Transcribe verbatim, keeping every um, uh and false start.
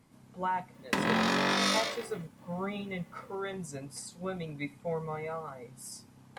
Blackness, patches of green and crimson swimming before my eyes.